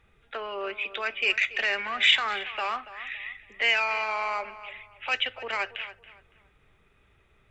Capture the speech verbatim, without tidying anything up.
situație extremă șansa de a face curat